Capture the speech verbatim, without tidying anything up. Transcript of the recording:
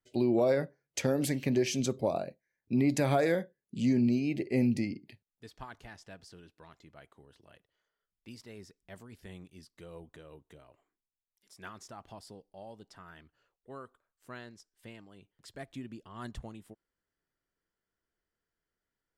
Blue Wire. Terms and conditions apply. Need to hire? You need Indeed. This podcast episode is brought to you by Coors Light. These days, everything is go, go, go. It's nonstop hustle all the time. Work, friends, family. Expect you to be on twenty-four.